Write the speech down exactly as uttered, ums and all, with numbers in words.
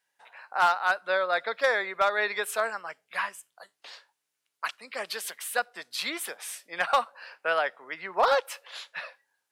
Uh, I, they're like, okay, are you about ready to get started? I'm like, guys, I, I think I just accepted Jesus, you know? They're like, you what?